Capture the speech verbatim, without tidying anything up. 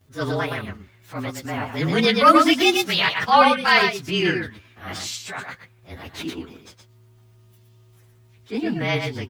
the lamb from its mouth. And when it rose against me, I caught it by its beard. I struck and I killed it. Can you imagine the